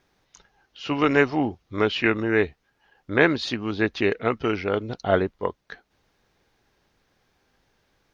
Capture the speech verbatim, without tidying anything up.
Souvenez-vous, monsieur Muet, même si vous étiez un peu jeune à l'époque.